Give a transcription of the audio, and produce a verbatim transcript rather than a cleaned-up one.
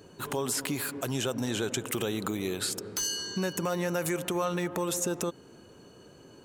polskich, ani żadnej rzeczy, która jego jest. Netmania na wirtualnej Polsce to